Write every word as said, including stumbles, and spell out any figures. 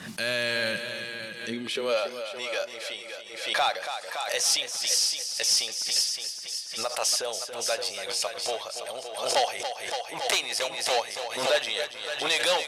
É... Ele me chama amiga, enfim, enfim. Cara, é simples, é simples. Natação não dá dinheiro, essa porra. É um porre. Um tênis é um porre, não dá dinheiro. O negão